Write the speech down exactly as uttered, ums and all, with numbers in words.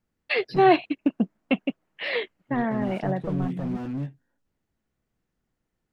ใช่ใช่เอออะไรประมาณนั้นจะมีประมาณเนี้ย